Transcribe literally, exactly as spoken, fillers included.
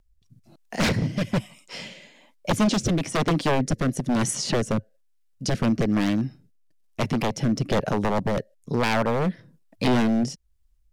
It's interesting because I think your defensiveness shows up different than mine. I think I tend to get a little bit louder and